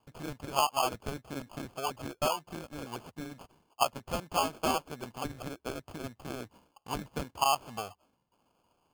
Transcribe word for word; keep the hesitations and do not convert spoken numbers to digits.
two two hot line two two two four two L two E with speeds up to ten times faster than planes O two and two, least impossible.